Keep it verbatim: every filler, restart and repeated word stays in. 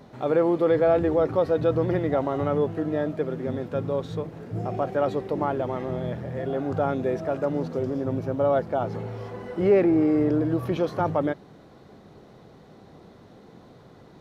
Avrei voluto regalargli qualcosa già domenica, ma non avevo più niente praticamente addosso, a parte la sottomaglia ma e le mutande e scaldamuscoli, quindi non mi sembrava il caso. Ieri l'ufficio stampa mi ha